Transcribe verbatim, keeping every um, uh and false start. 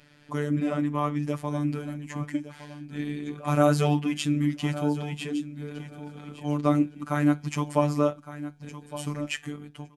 Önemli, hani Babil'de falan da önemli çünkü e, arazi olduğu için, mülkiyet olduğu için e, oradan kaynaklı çok fazla kaynaklı çok fazla sorun çıkıyor ve top